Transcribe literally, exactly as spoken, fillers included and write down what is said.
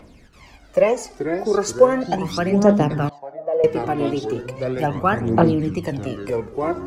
Tres corresponen a diferents etapes de l'Epipaleolític i el quart a l'Neolític antic.